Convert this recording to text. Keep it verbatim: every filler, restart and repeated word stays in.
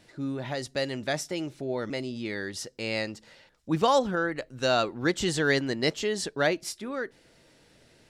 who has been investing for many years, and we've all heard the riches are in the niches, right? Stuart,